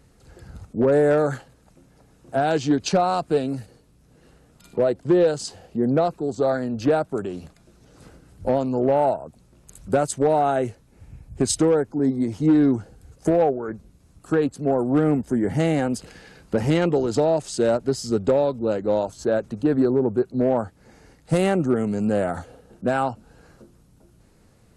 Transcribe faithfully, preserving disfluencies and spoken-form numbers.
where as you're chopping like this, your knuckles are in jeopardy on the log. That's why historically you hew forward, creates more room for your hands. The handle is offset. This is a dog leg offset to give you a little bit more hand room in there. Now,